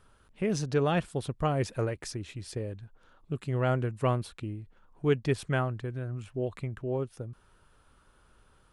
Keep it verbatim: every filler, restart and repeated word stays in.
"Here's a delightful surprise, Alexei," she said, looking around at Vronsky, who had dismounted and was walking towards them.